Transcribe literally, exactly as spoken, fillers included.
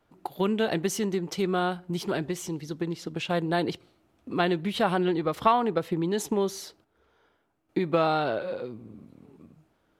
Grunde ein bisschen dem Thema, nicht nur ein bisschen, wieso bin ich so bescheiden? Nein, ich, meine Bücher handeln über Frauen, über Feminismus, über äh,